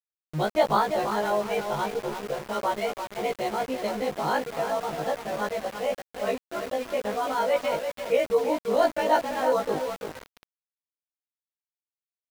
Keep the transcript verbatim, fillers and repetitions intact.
मध्य बाल करनाराओं में सहानुभूति दर्शाववाने અને તેમાંથી તેમને બહાર નીકળવામાં મદદ કરવાને બદલે વૈષ્ણવ તરીકે ગણવામાં આવે છે એ જોવું ક્રોધ પેદા કરનારું હતું।